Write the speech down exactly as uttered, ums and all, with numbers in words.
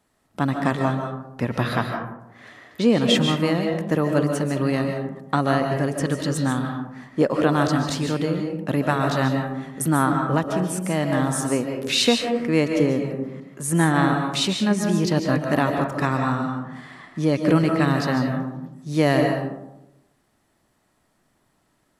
Pana Karla Birbacha. Žije na Šumavě, kterou velice miluje, ale i velice dobře zná. Je ochranářem přírody, rybářem, zná latinské názvy všech květin, zná všechna zvířata, která potkává, je kronikářem, je